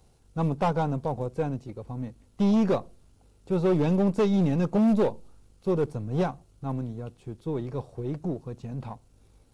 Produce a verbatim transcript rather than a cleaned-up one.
那么大概呢包括这样的几个方面。第一个就是说员工这一年的工作做得怎么样，那么你要去做一个回顾和检讨。